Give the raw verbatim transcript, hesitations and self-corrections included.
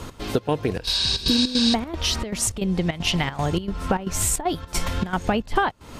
the bumpiness. You match their skin dimensionality by sight, not by touch.